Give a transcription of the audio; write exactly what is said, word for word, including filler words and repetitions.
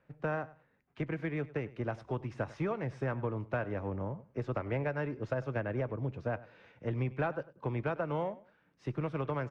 ¿Qué preferiría usted? ¿Que las cotizaciones sean voluntarias o no? Eso también ganaría, o sea, eso ganaría por mucho. O sea, el mi plata, con mi plata no, si es que uno se lo toma en